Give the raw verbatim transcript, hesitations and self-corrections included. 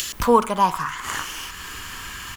พูดก็ได้ค่ะ